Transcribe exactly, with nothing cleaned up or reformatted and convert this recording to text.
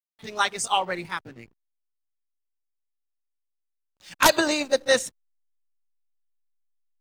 acting like it's already happening. I believe that this